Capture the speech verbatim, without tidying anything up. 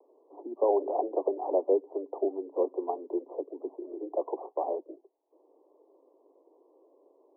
Fieber und anderen Allerweltssymptomen sollte man den Zeckenbiss im Hinterkopf behalten.